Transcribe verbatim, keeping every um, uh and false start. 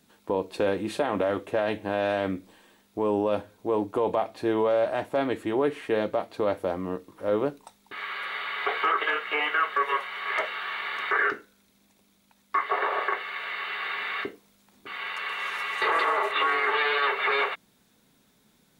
but uh, you sound okay. Um, we'll uh, we'll go back to uh, F M if you wish. Uh, back to F M. Over.